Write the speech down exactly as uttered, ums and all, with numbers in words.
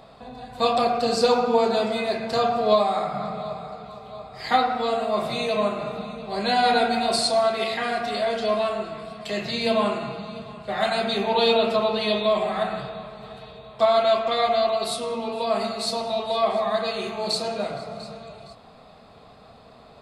فقد تزود من التقوى حظا وفيرا ونال من الصالحات أجرا كثيرا. فعن أبي هريرة رضي الله عنه قال قال رسول الله صلى الله عليه وسلم: